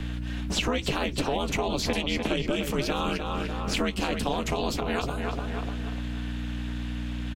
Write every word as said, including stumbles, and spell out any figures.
three K time trial, set a new P B for his own. three K time trial or something or other.